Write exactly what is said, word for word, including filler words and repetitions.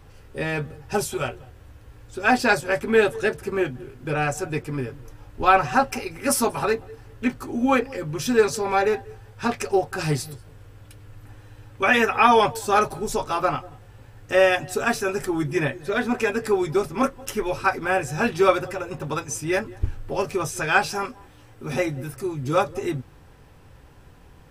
هل سؤال سؤال شاس وحكمية قيبت كمية دراسة دي كمية وأنا هلك قصة بحضي لبك وين بشدة الصومالية هلك أو كهيستو وعيد عاون تصارك وصو قادنا سؤال شاس عندك ويدينا سؤال مركي عندك ويدورت مركب وحا إمارس هل جواب ذكر أنت بدل السيان بقولك بس سجاشن وحيد ذكر جوابت